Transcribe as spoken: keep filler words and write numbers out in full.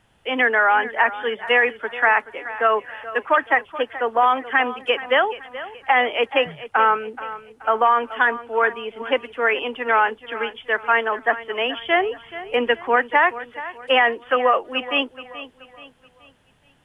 interneurons actually is very protracted. So the cortex takes a long time to get built, and it takes um, a long time for these inhibitory interneurons to reach their final destination in the cortex. And so what we think